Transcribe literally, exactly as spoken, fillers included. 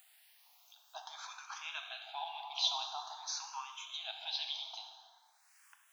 À défaut de créer la plateforme, il serait intéressant d'en étudier la faisabilité.